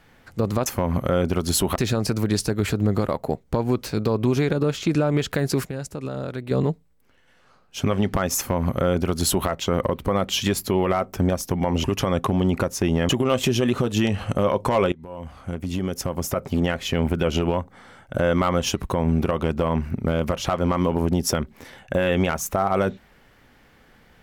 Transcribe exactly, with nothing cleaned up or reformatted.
Do dwudziestego, drodzy słuchacze, dwa tysiące dwudziestego siódmego roku. Powód do dużej radości dla mieszkańców miasta, dla regionu? Szanowni Państwo, drodzy słuchacze, od ponad trzydziestu lat miasto mam wykluczone komunikacyjnie, w szczególności jeżeli chodzi o kolej, bo widzimy, co w ostatnich dniach się wydarzyło. Mamy szybką drogę do Warszawy, mamy obwodnicę miasta, ale